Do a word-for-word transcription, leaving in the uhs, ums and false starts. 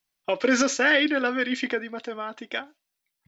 Ho preso sei nella verifica di matematica.